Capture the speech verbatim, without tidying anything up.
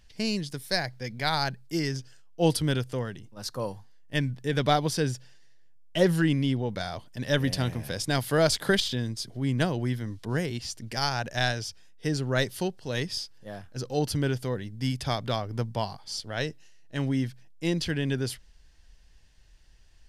change the fact that God is ultimate authority. Let's go. And the Bible says every knee will bow and every yeah. tongue confess. Now, for us Christians, we know we've embraced God as his rightful place, yeah. as ultimate authority, the top dog, the boss, right? And we've entered into this